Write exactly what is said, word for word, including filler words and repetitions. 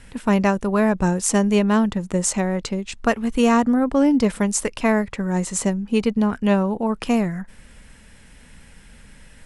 to find out the whereabouts and the amount of this heritage, but with the admirable indifference that characterizes him, he did not know or care.